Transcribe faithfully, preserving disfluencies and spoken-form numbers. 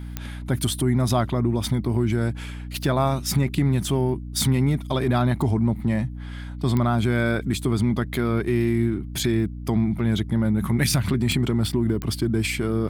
tak to stojí na základu vlastně toho, že chtěla s někým něco směnit, ale ideálně jako hodnotně. To znamená, že když to vezmu, tak i při tom úplně řekněme jako nejzákladnějším řemeslu, kde prostě jdeš